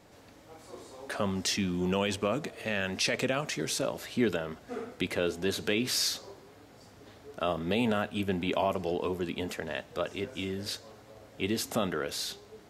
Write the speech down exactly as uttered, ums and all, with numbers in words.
come to Noisebug and check it out yourself. Hear them, because this bass uh, may not even be audible over the internet, but it is, it is thunderous.